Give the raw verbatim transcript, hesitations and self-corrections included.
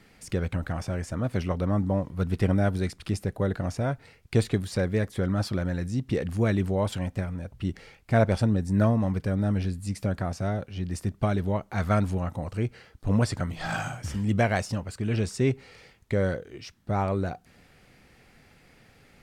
ce qu'il y avait qu'un cancer récemment. Fait que je leur demande, bon, votre vétérinaire vous a expliqué c'était quoi le cancer, qu'est-ce que vous savez actuellement sur la maladie, puis êtes-vous allé voir sur Internet? Puis quand la personne me dit non, mon vétérinaire m'a juste dit que c'était un cancer, j'ai décidé de ne pas aller voir avant de vous rencontrer. Pour moi, c'est comme, ah, c'est une libération, parce que là, je sais que je parle